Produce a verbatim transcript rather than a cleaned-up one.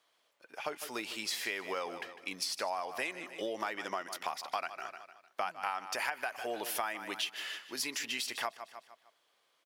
hopefully he's farewelled in style then, or maybe the moment's passed. I don't know. But um, to have that Hall of Fame, which was introduced a couple...